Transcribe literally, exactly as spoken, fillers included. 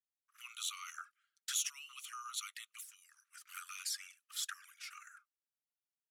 one desire, to stroll with her as I did before with my lassie of Stirlingshire.